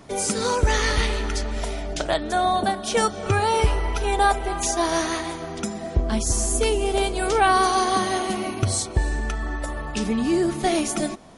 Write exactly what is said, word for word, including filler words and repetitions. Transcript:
It's alright, but I know that you're breaking up inside. I see it in your eyes. Even you face the